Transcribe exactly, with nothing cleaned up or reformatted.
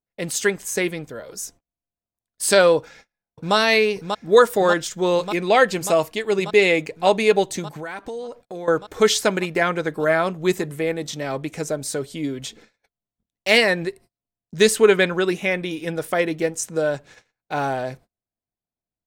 and strength saving throws. So my, my Warforged will enlarge himself, get really big. I'll be able to grapple or push somebody down to the ground with advantage now because I'm so huge. And this would have been really handy in the fight against the uh,